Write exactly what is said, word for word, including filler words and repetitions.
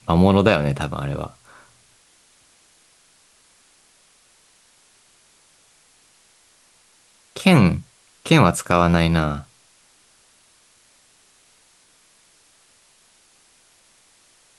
魔物だよね、多分あれは。剣、剣は使わないな。